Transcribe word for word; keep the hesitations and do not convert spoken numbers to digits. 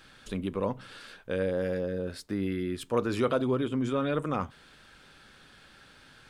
στην Κύπρο. Ε, στις πρώτες δύο κατηγορίες νομίζω ήταν έρευνα.